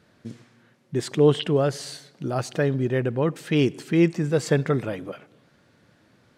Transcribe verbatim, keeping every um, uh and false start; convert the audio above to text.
disclosed to us last time we read about faith. Faith is the central driver.